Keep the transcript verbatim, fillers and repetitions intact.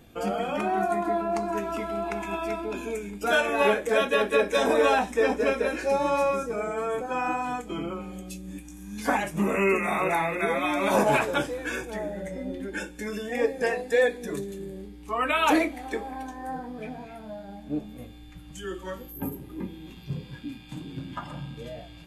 Or not. Did you record it?